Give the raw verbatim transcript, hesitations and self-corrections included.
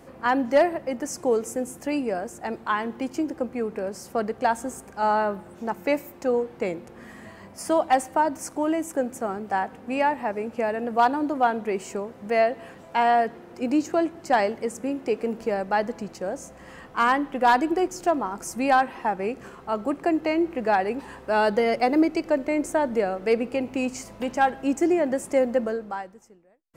I am there at the school since three years and I am teaching the computers for the classes uh, fifth to tenth. So as far as the school is concerned, that we are having here a one-on-the-one ratio where uh, individual child is being taken care by the teachers. And regarding the extra marks, we are having a good content regarding uh, the animated contents are there where we can teach which are easily understandable by the children.